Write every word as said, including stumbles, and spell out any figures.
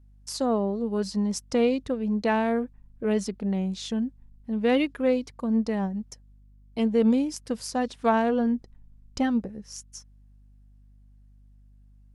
Saul was in a state of entire resignation and very great content in the midst of such violent tempests.